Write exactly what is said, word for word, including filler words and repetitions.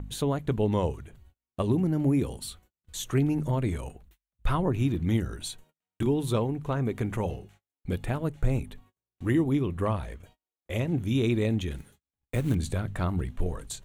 selectable mode, aluminum wheels, streaming audio, power heated mirrors, dual zone climate control, metallic paint, rear wheel drive, and V eight engine. Edmunds dot com reports,